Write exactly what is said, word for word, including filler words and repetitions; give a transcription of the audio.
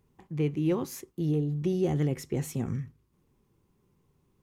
de Dios y el día de la expiación.